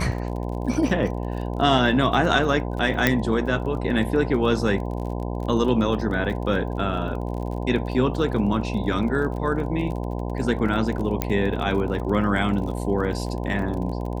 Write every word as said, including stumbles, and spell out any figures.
Okay. Uh, no, I, I like I, I enjoyed that book, and I feel like it was like a little melodramatic, but uh, it appealed to like a much younger part of me, because like when I was like a little kid, I would like run around in the forest and